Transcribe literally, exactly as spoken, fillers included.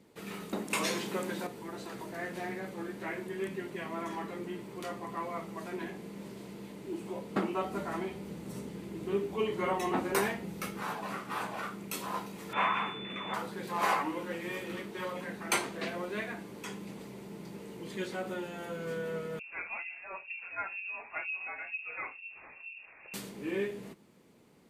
और उसको के साथ थोड़ा सा पकाया जाएगा थोड़ी टाइम के लिए, क्योंकि हमारा मटन भी पूरा पका हुआ मटन है, उसको अंदर तक हमें बिल्कुल गर्म होना देना है। उसके साथ हम लोग का ये एक टेबल का खाना तैयार हो जाएगा। उसके साथ ये